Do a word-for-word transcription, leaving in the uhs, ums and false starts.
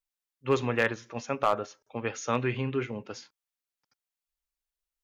Duas mulheres estão sentadas, conversando e rindo juntas.